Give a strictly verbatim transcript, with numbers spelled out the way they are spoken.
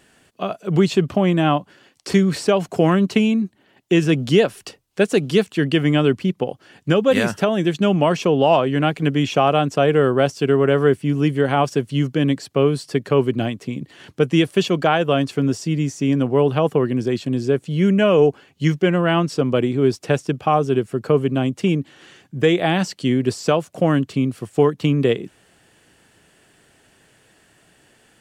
Uh, we should point out to self-quarantine is a gift. That's a gift you're giving other people. Nobody's yeah. telling, there's no martial law. You're not going to be shot on sight or arrested or whatever if you leave your house if you've been exposed to covid nineteen. But the official guidelines from the C D C and the World Health Organization is if you know you've been around somebody who has tested positive for covid nineteen, they ask you to self-quarantine for fourteen days.